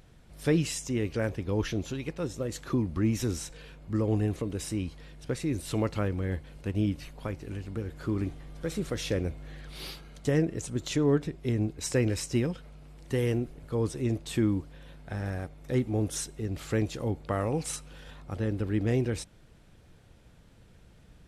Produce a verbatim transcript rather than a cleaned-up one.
face the Atlantic Ocean, so you get those nice cool breezes blown in from the sea, especially in summertime where they need quite a little bit of cooling, especially for Shannon. Then it's matured in stainless steel, then goes into uh, eight months in French oak barrels, and then the remainder